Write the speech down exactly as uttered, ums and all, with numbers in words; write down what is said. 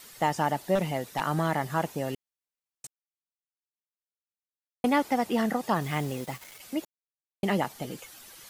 Pitää saada pörheyttä Amaran hartioille. Ne näyttävät ihan rotan hänniltä. Mitä ajattelit?